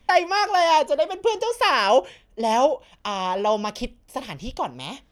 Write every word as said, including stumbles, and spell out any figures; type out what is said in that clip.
ใจมากเลยอ่ะจะได้เป็นเพื่อนเจ้าสาวแล้วอ่าเรามาคิดสถานที่ก่อนไหม